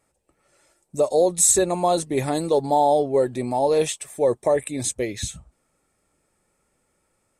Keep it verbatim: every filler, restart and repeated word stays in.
The old cinemas behind the mall were demolished for parking space.